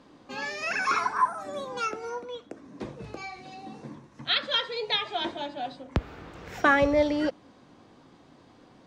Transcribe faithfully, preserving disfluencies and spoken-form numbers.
Finally